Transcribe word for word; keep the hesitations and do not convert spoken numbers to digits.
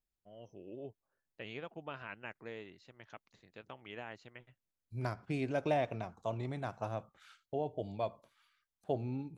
อ๋อโหแต่อย่างนี้ต้องคุมอาหารหนักเลยใช่ไหมครับถึงจะต้องมีได้ใช่ไหมหนักพี่แรกๆก็หนักตอนนี้ไม่หนักแล้วครับเพราะว่าผมแบบผม